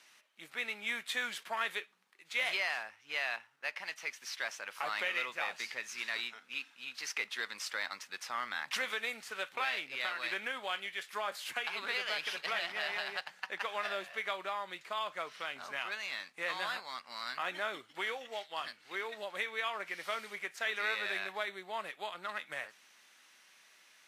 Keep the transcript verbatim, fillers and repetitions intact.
You've been in U two's private jet. Yeah, yeah. That kind of takes the stress out of flying a little bit because, you know, you, you you just get driven straight onto the tarmac. Driven into the plane, yeah, apparently. Yeah, the new one, you just drive straight oh, into really? the back of the plane. Yeah, yeah, yeah. They've got one of those big old army cargo planes oh, now. brilliant. Yeah, oh, no, I want one. I know. We all want one. We all want... Here we are again. If only we could tailor yeah. everything the way we want it. What a nightmare.